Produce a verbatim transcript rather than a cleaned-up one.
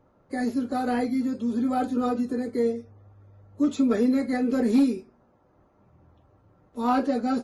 क्या सरकार आएगी जो दूसरी बार चुनाव जीतने के कुछ महीने के अंदर ही पांच अगस्त